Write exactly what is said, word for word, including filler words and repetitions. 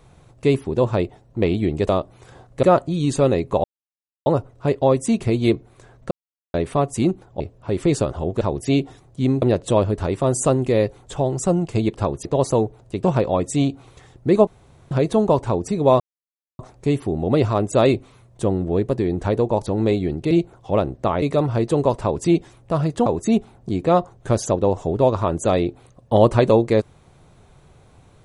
幾乎都係美元嘅得。更加意義上嚟講，講啊係外資企業嚟發展係非常好嘅投資。今日再去睇翻新嘅創新企業投資，多數亦都係外資。美國喺中國投資嘅話，幾乎冇乜嘢限制，仲會不斷睇到各種美元基可能大基金喺中國投資，但係中國投資而家卻受到好多嘅限制。我睇到嘅